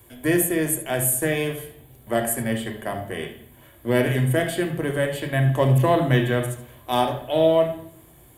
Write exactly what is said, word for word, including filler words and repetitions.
This is a safe vaccination campaign where infection prevention and control measures are all